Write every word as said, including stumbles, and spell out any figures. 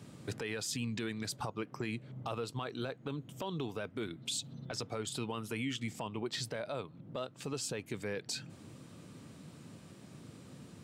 If they are seen doing this publicly, others might let them fondle their boobs, as opposed to the ones they usually fondle, which is their own. But for the sake of it,